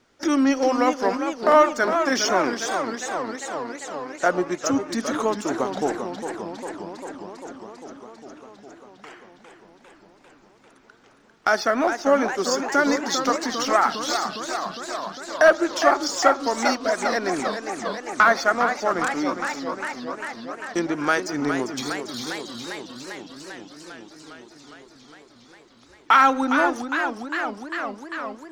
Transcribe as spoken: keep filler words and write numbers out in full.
Rescue me, O Lord, from all temptations that may be too difficult to overcome. I shall not fall into satanic destructive traps. Every trap set for me by the enemy, I shall not fall into it. In the mighty name of Jesus. I will not.